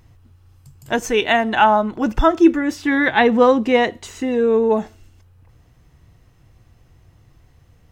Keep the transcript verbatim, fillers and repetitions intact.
Let's see, and um, with Punky Brewster, I will get to...